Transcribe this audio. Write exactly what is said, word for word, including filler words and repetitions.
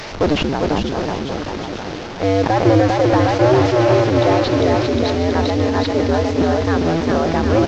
خودشون نبودن بعد